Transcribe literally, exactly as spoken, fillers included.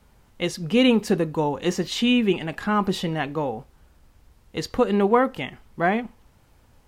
It's getting to the goal. It's achieving and accomplishing that goal. It's putting the work in, right?